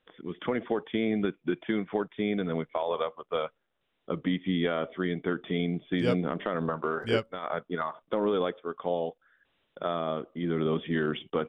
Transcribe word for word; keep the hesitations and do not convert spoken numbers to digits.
it was twenty fourteen, the, the two and fourteen, and then we followed up with a, a beefy uh, three and thirteen season. Yep. I'm trying to remember. Yep. Not, you know, don't really like to recall uh, either of those years, but